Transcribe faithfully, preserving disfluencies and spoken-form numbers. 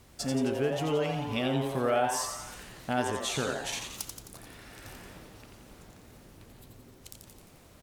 individually and for us as a church.